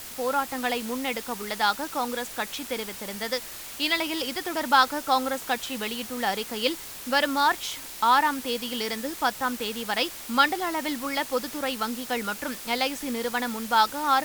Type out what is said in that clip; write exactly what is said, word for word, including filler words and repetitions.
போராட்டங்களை முன்னெடுக்க உள்ளதாக காங்கிரஸ் கட்சி தெரிவித்திருந்தது. இந்நிலையில் இது தொடர்பாக காங்கிரஸ் கட்சி வெளியிட்டுள்ள அறிக்கையில், வரும் மார்ச் ஆறாம் தேதியில் இருந்து பத்தாம் தேதி வரை மண்டல அளவில் உள்ள பொதுத்துறை வங்கிகள் மற்றும் எல் ஐ சி நிறுவனம் முன்பாக